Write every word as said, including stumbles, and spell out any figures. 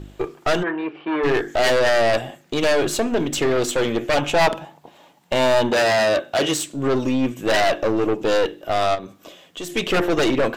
underneath here, I, uh, you know, some of the material is starting to bunch up, and uh, I just relieved that a little bit. Um, just be careful that you don't